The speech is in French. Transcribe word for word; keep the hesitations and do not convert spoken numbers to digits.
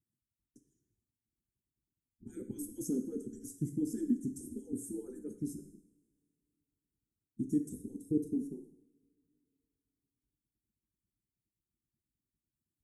Malheureusement, ça va pas donner ce que je pensais, mais il était trop fort à Leverkusen. Il était trop, trop, trop fort.